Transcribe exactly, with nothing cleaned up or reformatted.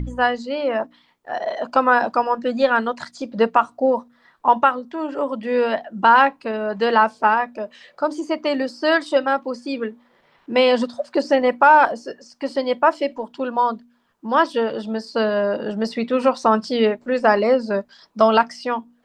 envisager, euh, euh, comme, un- comme on peut dire, un autre type de parcours. On parle toujours du bac, euh, de la fac, euh, comme si c'était le seul chemin possible. Mais je trouve que ce n'est pas, ce- que ce n'est pas fait pour tout le monde. Moi, je, je me, se- je me suis toujours sentie plus à l'aise dans l'action.